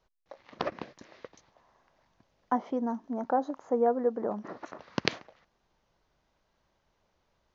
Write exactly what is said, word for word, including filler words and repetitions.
афина мне кажется я влюблен